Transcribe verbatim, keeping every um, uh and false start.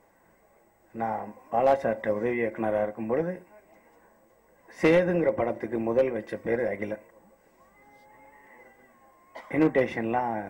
நான் பாலா சார்ட்ட உதவி இயக்குனராக இருக்கும் பொழுது சேதுங்கிற படத்துக்கு முதல் வச்ச பேர் அகிலன். இன்விடேஷன்லாம்